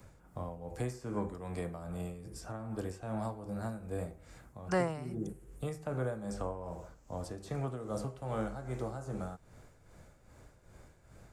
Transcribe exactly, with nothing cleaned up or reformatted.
어, 뭐 페이스북 이런 게 많이 사람들이 사용하고는 하는데 어, 네. 특히 인스타그램에서 어, 제 친구들과 소통을 하기도 하지만